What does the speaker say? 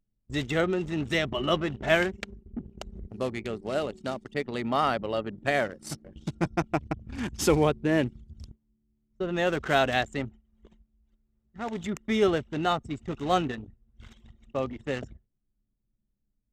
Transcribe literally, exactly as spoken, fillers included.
the Germans in their beloved Paris? And Bogey goes, well, it's not particularly my beloved Paris. So what then? So then the other crowd asked him, how would you feel if the Nazis took London? Bogey says,